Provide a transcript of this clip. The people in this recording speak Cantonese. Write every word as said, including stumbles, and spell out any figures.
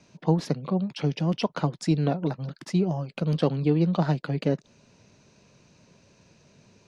普成功除咗足球戰略能力之外，更重要應該係佢嘅